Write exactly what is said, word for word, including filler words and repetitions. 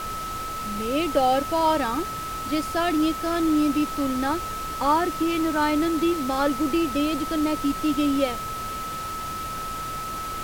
में डौर भौर आं जे साढ़ियें क्हानियें दी तुलना आर के नारायणन दी मालगुडी डेज कन्नै कीती गेई ऐ।